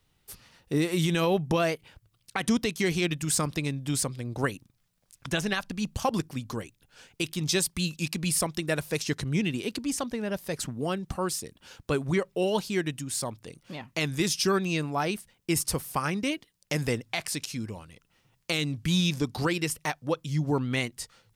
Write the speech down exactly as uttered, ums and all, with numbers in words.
you know, but I do think you're here to do something and do something great. It doesn't have to be publicly great. It can just be, it could be something that affects your community. It could be something that affects one person, but we're all here to do something. Yeah. And this journey in life is to find it and then execute on it and be the greatest at what you were meant